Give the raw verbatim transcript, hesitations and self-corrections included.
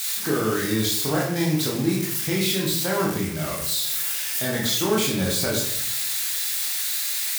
is threatening to leak patients' therapy notes. An extortionist has